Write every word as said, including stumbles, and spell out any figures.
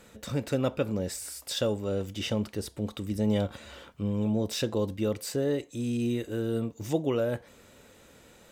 To, to na pewno jest strzał w dziesiątkę z punktu widzenia młodszego odbiorcy i w ogóle